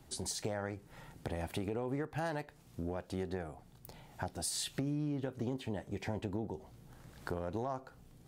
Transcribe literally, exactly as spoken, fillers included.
and scary, but after you get over your panic, what do you do? At the speed of the internet, you turn to Google. Good luck.